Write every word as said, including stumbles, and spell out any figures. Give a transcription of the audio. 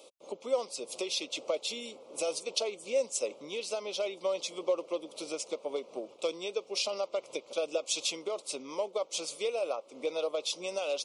Kupujący w tej sieci płacili zazwyczaj więcej niż zamierzali w momencie wyboru produktu ze sklepowej półki. To niedopuszczalna praktyka, która dla przedsiębiorcy mogła przez wiele lat generować nienależne